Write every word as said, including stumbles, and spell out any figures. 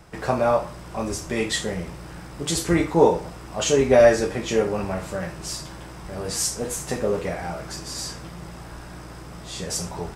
come out on this big screen, which is pretty cool. I'll show you guys a picture of one of my friends. Now let's let's take a look at Alex's. She has some cool